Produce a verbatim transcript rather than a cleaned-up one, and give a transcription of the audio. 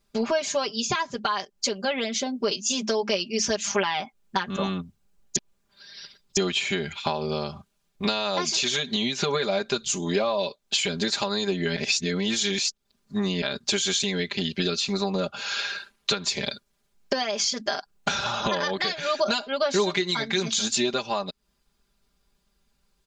不会说一下子把整个人生轨迹都给预测出来那种。嗯，有趣，好的。那其实你预测未来的主要选这个超能力的原因是你就是是因为可以比较轻松的赚钱。对，是的。OK， 那如果如果如果给你一个更直接的话呢？